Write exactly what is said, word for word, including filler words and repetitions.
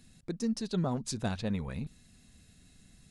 But didn't it amount to that anyway?